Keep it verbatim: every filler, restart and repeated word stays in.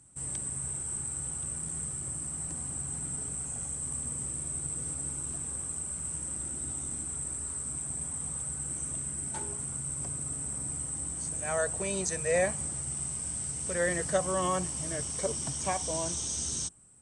So now our queen's in there. Put her inner cover on and her top on.